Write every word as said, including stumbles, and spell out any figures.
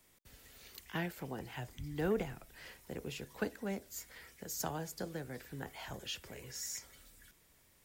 I, for one, have no doubt that it was your quick wits that saw us delivered from that hellish place.